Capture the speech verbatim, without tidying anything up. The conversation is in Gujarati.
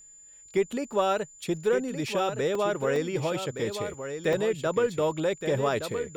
કેટલીકવાર, છિદ્રની દિશા બે વાર વળેલી હોઈ શકે છે, તેને ડબલ ડોગલેગ કહેવાય છે.